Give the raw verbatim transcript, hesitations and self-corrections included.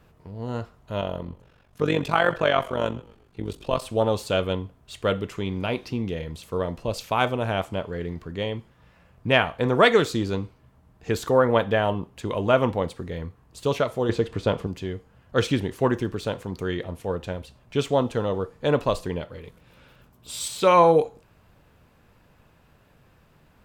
Um, for the entire playoff run, he was plus one oh seven, spread between nineteen games for around plus five and a half net rating per game. Now, in the regular season, his scoring went down to eleven points per game. Still shot forty-six percent from two, or excuse me, forty-three percent from three on four attempts. Just one turnover and a plus three net rating. So